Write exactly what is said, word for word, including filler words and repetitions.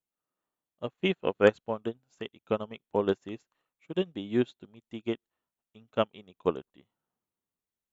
A fifth of respondents said economic policies shouldn't be used to mitigate income inequality.